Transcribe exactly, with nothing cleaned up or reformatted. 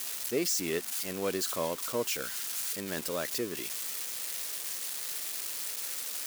They see it in what is called culture, in mental activity.